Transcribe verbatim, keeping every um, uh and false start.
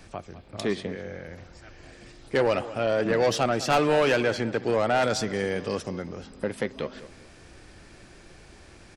fácil, ¿no? Sí, así sí. Que, que bueno, eh, llegó sano y salvo y al día siguiente pudo ganar, así que todos contentos. Perfecto.